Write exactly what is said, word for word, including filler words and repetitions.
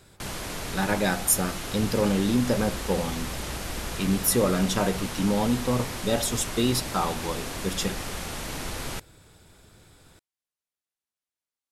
La ragazza entrò nell'Internet Point e iniziò a lanciare tutti i monitor verso Space Cowboy per cercare